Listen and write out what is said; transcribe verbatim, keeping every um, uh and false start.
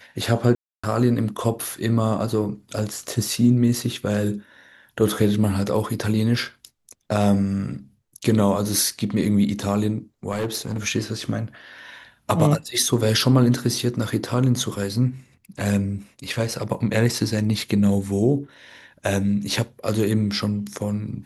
Ich habe halt Italien im Kopf immer, also als Tessin-mäßig, weil dort redet man halt auch Italienisch. Ähm, genau, also es gibt mir irgendwie Italien-Vibes, wenn du verstehst, was ich meine. Aber an Mhm. sich so wäre ich schon mal interessiert, nach Italien zu reisen. Ähm, ich weiß aber, um ehrlich zu sein, nicht genau wo. Ähm, ich habe also eben schon von